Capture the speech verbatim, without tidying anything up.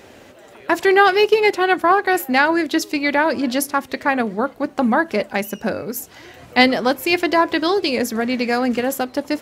After not making a ton of progress, now we've just figured out you just have to kind of work with the market, I suppose. And let's see if adaptability is ready to go and get us up to fifty.